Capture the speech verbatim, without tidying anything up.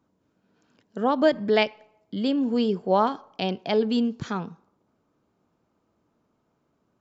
Robert Black, Lim Hwee Hua and Alvin Pang